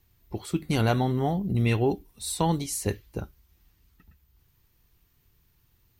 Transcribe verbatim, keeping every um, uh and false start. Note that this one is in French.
Pour soutenir l'amendement numéro cent dix-sept.